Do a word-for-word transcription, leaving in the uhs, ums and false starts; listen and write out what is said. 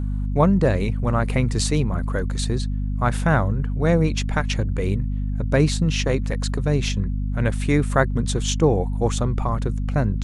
One day, when I came to see my crocuses, I found, where each patch had been, a basin-shaped excavation and a few fragments of stalk or some part of the plant.